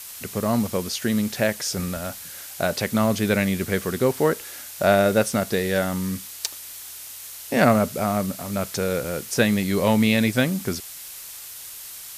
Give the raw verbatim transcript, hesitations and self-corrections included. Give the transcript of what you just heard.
to put on with all the streaming techs and uh, uh, technology that I need to pay for to go for it. Uh, that's not a, um, you know, I'm not, um, I'm not uh, saying that you owe me anything, because